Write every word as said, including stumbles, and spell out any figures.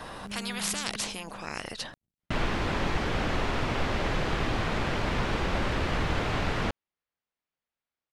Can you recite? He inquired.